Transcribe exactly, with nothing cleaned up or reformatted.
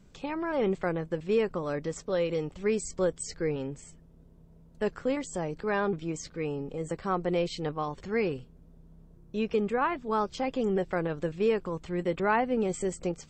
camera in front of the vehicle are displayed in three split screens. The ClearSight ground view screen is a combination of all three. You can drive while checking the front of the vehicle through the driving assistance